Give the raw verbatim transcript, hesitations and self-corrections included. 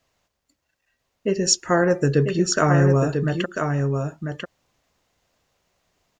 It is part of the Dubuque, Iowa metro.